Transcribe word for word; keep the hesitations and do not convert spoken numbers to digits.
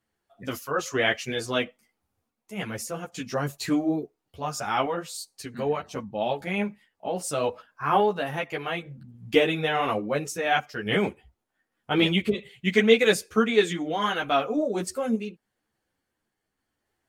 the first reaction is like, damn, I still have to drive two plus hours to go mm-hmm. watch a ball game. Also, how the heck am I getting there on a Wednesday afternoon? I mean, you can you can make it as pretty as you want about, oh, it's going to be